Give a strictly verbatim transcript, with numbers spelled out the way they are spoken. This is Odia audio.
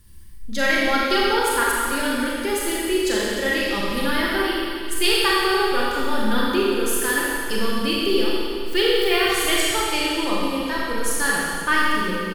ଜଣେ ମଦ୍ୟପ ଶାସ୍ତ୍ରୀୟ ନୃତ୍ୟଶିଳ୍ପୀ ଚରିତ୍ରରେ ଅଭିନୟ କରି ସେ ତାଙ୍କର ପ୍ରଥମ ନନ୍ଦୀ ପୁରସ୍କାର ଏବଂ ଦ୍ୱିତୀୟ ଫିଲ୍ମଫେୟାର ଶ୍ରେଷ୍ଠ ତେଲୁଗୁ ଅଭିନେତା ପୁରସ୍କାର ପାଇଥିଲେ।